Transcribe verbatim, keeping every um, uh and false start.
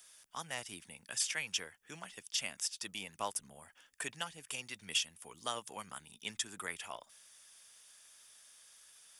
On that evening, a stranger, who might have chanced to be in Baltimore, could not have gained admission for love or money into the Great Hall.